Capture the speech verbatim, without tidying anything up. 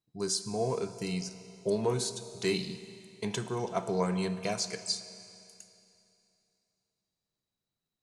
List more of these almost D integral Apollonian gaskets.